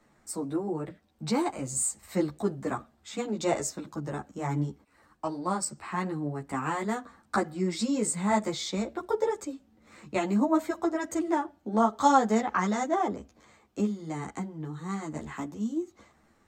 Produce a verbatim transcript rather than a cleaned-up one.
صدور جائز في القدرة. شو يعني جائز في القدرة؟ يعني الله سبحانه وتعالى قد يجيز هذا الشيء بقدرته، يعني هو في قدرة الله، الله قادر على ذلك، إلا أن هذا الحديث